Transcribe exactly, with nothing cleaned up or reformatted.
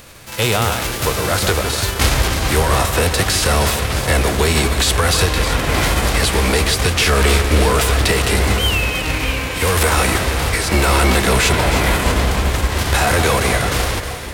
A I for the rest of us. Your authentic self and the way you express it is what makes the journey worth taking. Your value is non-negotiable. Patagonia.